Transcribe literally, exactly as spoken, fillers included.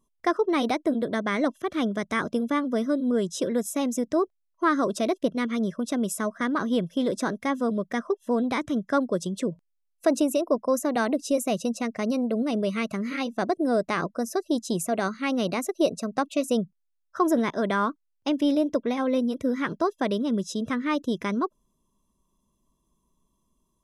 Ca khúc này đã từng được Đào Bá Lộc phát hành và tạo tiếng vang với hơn mười triệu lượt xem YouTube. Hoa hậu Trái đất Việt Nam hai không một sáu khá mạo hiểm khi lựa chọn cover một ca khúc vốn đã thành công của chính chủ. Phần trình diễn của cô sau đó được chia sẻ trên trang cá nhân đúng ngày mười hai tháng hai và bất ngờ tạo cơn sốt khi chỉ sau đó hai ngày đã xuất hiện trong top trending. Không dừng lại ở đó, em vê liên tục leo lên những thứ hạng tốt và đến ngày mười chín tháng hai thì cán mốc